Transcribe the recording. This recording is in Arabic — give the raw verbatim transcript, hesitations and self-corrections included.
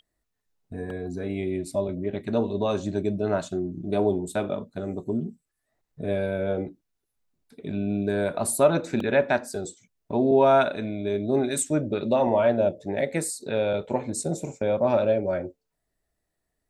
آه، زي صالة كبيرة كده، والإضاءة شديدة جدا عشان جو المسابقة والكلام ده كله. آه، اللي أثرت في القراية بتاعت السنسور هو اللون الأسود بإضاءة معينة بتنعكس، آه، تروح للسنسور فيراها قراية معينة.